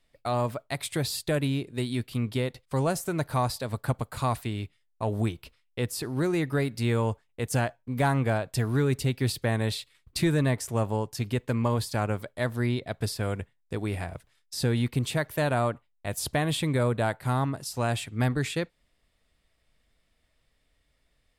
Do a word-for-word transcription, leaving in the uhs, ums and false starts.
of extra study that you can get for less than the cost of a cup of coffee a week. It's really a great deal. It's a ganga to really take your Spanish to the next level, to get the most out of every episode that we have. So you can check that out at Spanishandgo.com slash membership.